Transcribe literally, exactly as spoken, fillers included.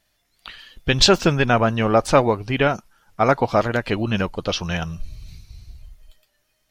Pentsatzen dena baino latzagoak dira halako jarrerak egunerokotasunean.